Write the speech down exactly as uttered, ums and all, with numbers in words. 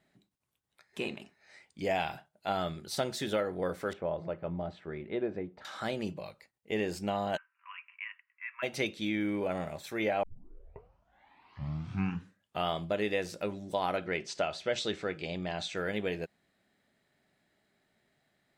gaming. Yeah. Um, Sun Tzu's Art of War, first of all, is like a must read. It is a tiny book. It is not like, it, it might take you, I don't know, three hours. Mm-hmm. Um, but it has a lot of great stuff, especially for a game master or anybody that